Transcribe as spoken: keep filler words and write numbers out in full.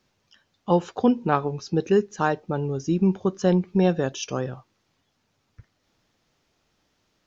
Auf Grundnahrungsmittel zahlt man nur sieben Prozent Mehrwertsteuer.